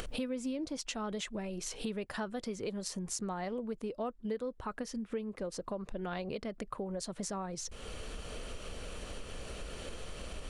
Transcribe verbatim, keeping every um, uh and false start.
He resumed his childish ways. He recovered his innocent smile, with the odd little puckers and wrinkles accompanying it at the corners of his eyes.